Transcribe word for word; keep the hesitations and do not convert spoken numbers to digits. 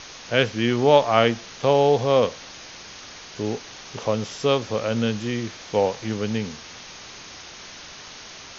As we walked, I told her to conserve her energy for evening.